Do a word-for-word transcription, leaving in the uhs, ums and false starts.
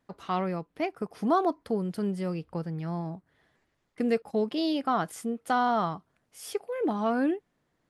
바로 옆에 그 구마모토 온천 지역이 있거든요. 근데 거기가 진짜 시골 마을?